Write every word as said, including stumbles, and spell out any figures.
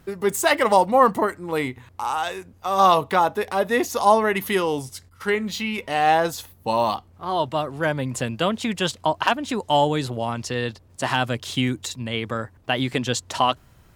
But second of all, more importantly, uh, oh god, th- uh, this already feels cringy as fuck. Oh, but Remington, don't you just, haven't you always wanted to have a cute neighbor that you can just talk